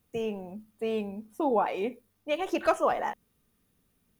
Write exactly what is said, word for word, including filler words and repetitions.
จริงจริงสวยเนี่ยแค่คิดก็สวยแล้ว